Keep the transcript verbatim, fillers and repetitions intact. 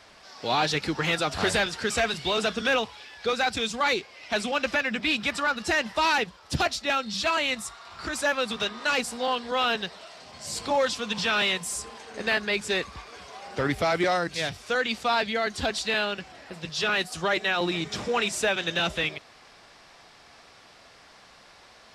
Well, Ajay Cooper hands off to Chris Evans. Chris Evans blows up the middle, goes out to his right, has one defender to beat, gets around the ten, five, touchdown Giants. Chris Evans with a nice long run, scores for the Giants, and that makes it thirty-five yards. Yeah, thirty-five yard touchdown as the Giants right now lead twenty-seven to nothing.